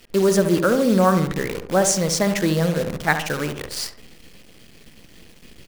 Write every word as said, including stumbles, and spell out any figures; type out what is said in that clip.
It was of the early Norman period, less than a century younger than Castra Regis.